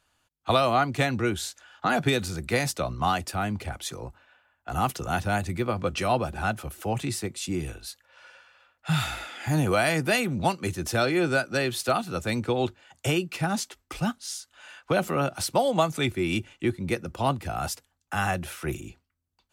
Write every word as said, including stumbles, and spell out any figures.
Hello, I'm Ken Bruce. I appeared as a guest on My Time Capsule, and after that I had to give up a job I'd had for forty-six years. Anyway, they want me to tell you that they've started a thing called Acast Plus, where for a small monthly fee you can get the podcast ad-free.